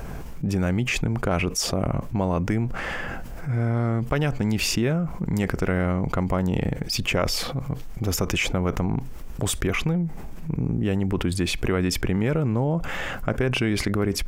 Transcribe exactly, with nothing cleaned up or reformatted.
динамичным, кажется молодым. Понятно, не все. Некоторые компании сейчас достаточно в этом успешны. Я не буду здесь приводить примеры, но, опять же, если говорить